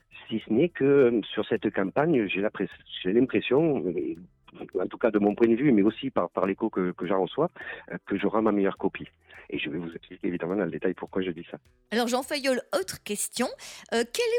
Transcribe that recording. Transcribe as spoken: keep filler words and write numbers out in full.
Si ce n'est que sur cette campagne, j'ai, j'ai l'impression, en tout cas de mon point de vue, mais aussi par, par l'écho que, que j'en reçois, que je rends ma meilleure copie. Et je vais vous expliquer évidemment dans le détail pourquoi je dis ça. Alors Jean Fayolle, autre question. Euh, quel